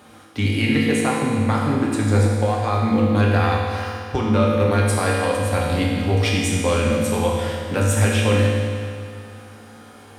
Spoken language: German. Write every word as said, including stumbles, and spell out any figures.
die ähnliche Sachen machen bzw. vorhaben und mal da hundert oder mal zweitausend Satelliten hochschießen wollen und so. Und das ist halt schon